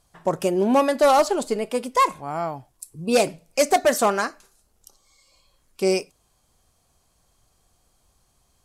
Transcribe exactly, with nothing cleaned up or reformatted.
porque en un momento dado se los tiene que quitar. Wow. Bien, esta persona que